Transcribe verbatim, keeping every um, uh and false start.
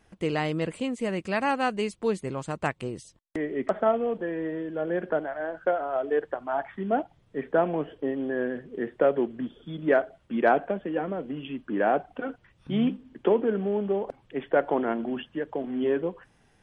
de la emergencia declarada después de los ataques. He pasado de la alerta naranja a alerta máxima. Estamos en eh, estado vigilia pirata, se llama, Vigi Pirata, y todo el mundo está con angustia, con miedo.